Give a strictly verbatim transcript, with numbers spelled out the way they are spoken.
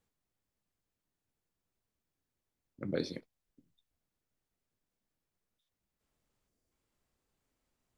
Vabbè, sì.